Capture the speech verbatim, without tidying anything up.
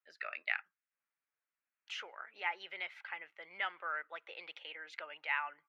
is going down. Sure. Yeah, even if kind of the number, like the indicator is going down